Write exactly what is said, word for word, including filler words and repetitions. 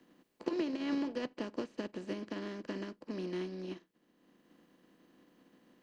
kumi n'emu gattako ssatu zenkanankana kkumi na nnya.